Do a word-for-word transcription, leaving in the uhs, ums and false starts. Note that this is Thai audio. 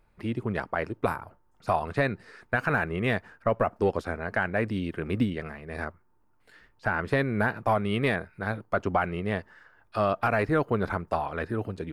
ที่ที่คุณอยากไปหรือเปล่าสองเช่นณขณะนี้เนี่ยเราปรับตัวกับสถานการณ์ได้ดีหรือไม่ดียังไงนะครับสามเช่นณตอนนี้เนี่ยณปัจจุบันนี้เนี่ยเอ่ออะไรที่เราควรจะทำต่ออะไรที่เราควรจะหยุด